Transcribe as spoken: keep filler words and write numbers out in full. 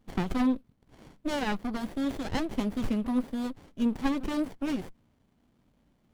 其中，内尔福格斯是安全咨询公司 Intelligence Brief